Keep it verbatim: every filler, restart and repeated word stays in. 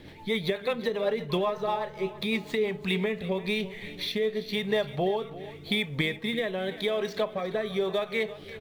ये यकम जनवरी दो हज़ार इक्कीस से इम्प्लीमेंट होगी। शेख रशीद ने बहुत ही बेहतरीन ऐलान किया और इसका फायदा ये होगा कि